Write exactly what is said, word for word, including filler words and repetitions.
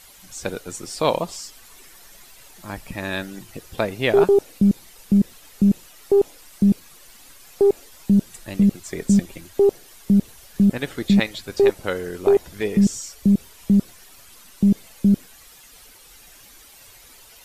set it as the source, I can hit play here, and you can see it syncing. And if we change the tempo like this,